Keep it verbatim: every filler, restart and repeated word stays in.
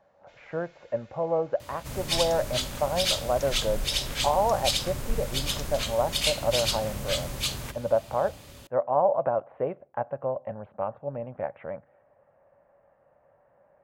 Shirts and polos, activewear, and fine leather goods, all at fifty to eighty percent less than other high-end brands. And the best part? They're all about safe, ethical, and responsible manufacturing.